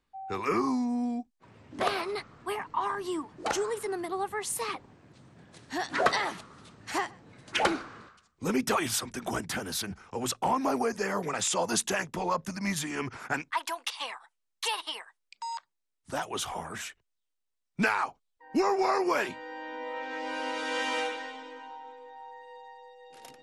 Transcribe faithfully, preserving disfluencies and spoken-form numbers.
Hello? Ben, where are you? Julie's in the middle of her set. Let me tell you something, Gwen Tennyson. I was on my way there when I saw this tank pull up to the museum, and... I don't care. Get here. That was harsh. Now, where were we?